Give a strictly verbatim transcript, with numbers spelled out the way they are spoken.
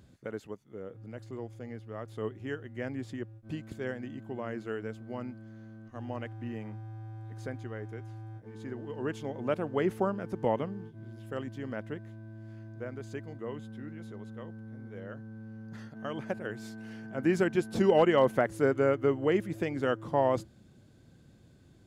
That is what the, the next little thing is about. So here again you see a peak there in the equalizer. There's one harmonic being accentuated. And you see the original letter waveform at the bottom. It's fairly geometric. Then the signal goes to the oscilloscope, and there are letters. And these are just two audio effects. The, the, the wavy things are caused